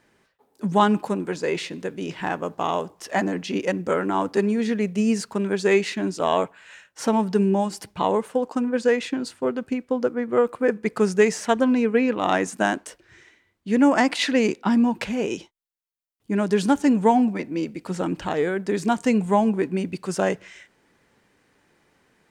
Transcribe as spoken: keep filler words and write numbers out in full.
one conversation that we have about energy and burnout. And usually these conversations are some of the most powerful conversations for the people that we work with, because they suddenly realize that, you know, actually, I'm okay. You know, there's nothing wrong with me because I'm tired. There's nothing wrong with me because I